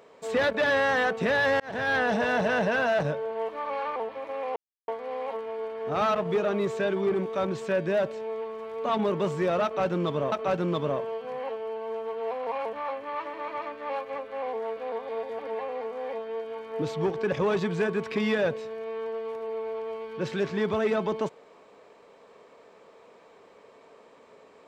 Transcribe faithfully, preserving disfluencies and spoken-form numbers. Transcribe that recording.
ساداتي ها ربي راني سالوين مقام السادات طامر بالزيارة قاد النبرة قاد النبرة مسبوقة الحواجب زادت كيات دسلت لي بريا بطس